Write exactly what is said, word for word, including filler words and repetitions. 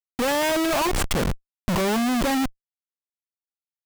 Where are you off to? Going again?